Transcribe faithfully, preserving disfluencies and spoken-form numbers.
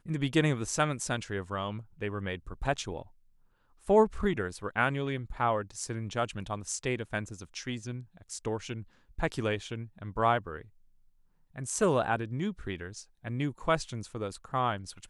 In the beginning of the seventh century of Rome, they were made perpetual. Four praetors were annually empowered to sit in judgment on the state offenses of treason, extortion, peculation, and bribery. And Sylla added new praetors and new questions for those crimes which